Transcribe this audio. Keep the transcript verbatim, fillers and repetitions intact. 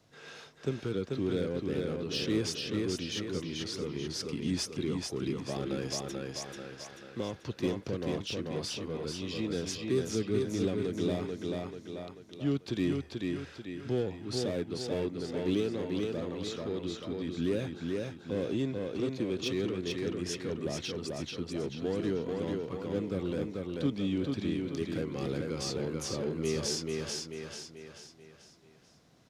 Temperature od ena do šest, na Goriškem in v slovenski Istri okoli dvanajst. No, potem po noči bo seveda nižine spet zagrnila megla. Jutri bo vsaj dopoldne megleno, morda na vzhodu tudi dlje in proti večeru nekaj nizke oblačnosti tudi ob morju, ampak vendarle tudi jutri nekaj malega sonca vmes.